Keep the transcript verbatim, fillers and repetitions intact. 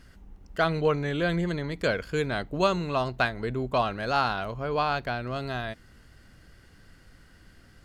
กังวลในเรื่องที่มันยังไม่เกิดขึ้นอ่ะกูว่ามึงลองแต่งไปดูก่อนไหมล่ะค่อยว่ากันว่าไง